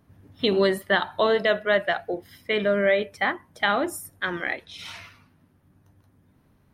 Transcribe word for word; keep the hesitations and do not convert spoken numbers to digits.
He was the older brother of fellow writer Taos Amrouche.